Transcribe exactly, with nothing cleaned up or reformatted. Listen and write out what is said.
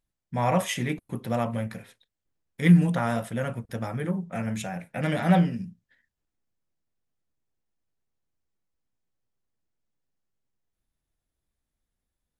ما اعرفش ليه كنت بلعب ماينكرافت. ايه المتعه في اللي انا كنت بعمله؟ انا مش عارف. انا من انا من